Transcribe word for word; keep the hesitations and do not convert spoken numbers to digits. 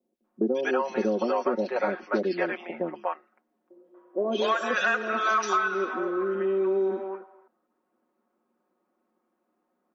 بنوم مبكر رحمة يرمي ربان قد أفلح المؤمنون